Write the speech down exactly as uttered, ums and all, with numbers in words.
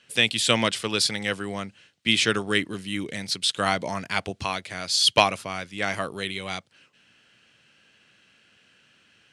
Thank you so much for listening, everyone. Be sure to rate, review, and subscribe on Apple Podcasts, Spotify, the iHeartRadio app.